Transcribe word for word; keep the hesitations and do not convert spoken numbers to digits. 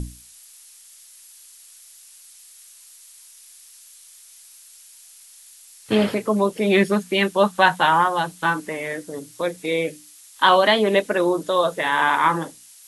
Y es que como que en esos tiempos pasaba bastante eso, porque ahora yo le pregunto, o sea, a,